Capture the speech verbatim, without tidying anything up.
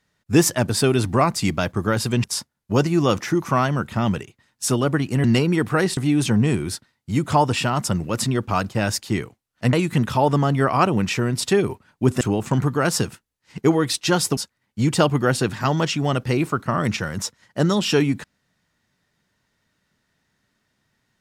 This episode is brought to you by Progressive Insurance. Whether you love true crime or comedy, celebrity inter- name your price reviews or news, you call the shots on what's in your podcast queue. And now you can call them on your auto insurance too with the tool from Progressive. It works just the way you tell Progressive how much you want to pay for car insurance, and they'll show you.